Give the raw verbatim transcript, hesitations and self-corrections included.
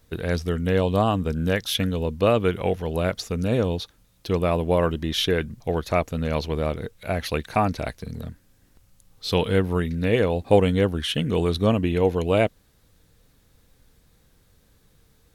As they're nailed on, the next shingle above it overlaps the nails to allow the water to be shed over top of the nails without actually contacting them. So every nail holding every shingle is going to be overlapped.